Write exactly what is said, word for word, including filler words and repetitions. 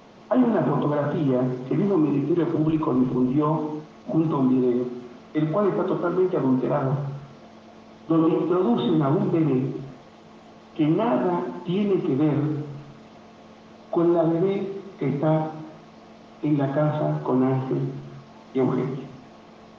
Hay una fotografía que el mismo Ministerio Público difundió junto a un video, el cual está totalmente adulterado, donde introducen a un bebé que nada tiene que ver con la bebé que está en la casa con Ángel y Eugenia.